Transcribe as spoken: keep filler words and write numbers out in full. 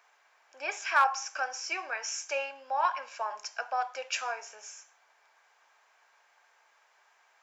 This helps consumers stay more informed about their choices.